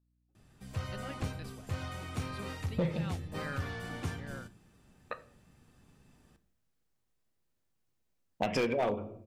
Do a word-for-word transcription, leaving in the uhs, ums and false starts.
And let me put it this way. So think about where, where... I turned it out.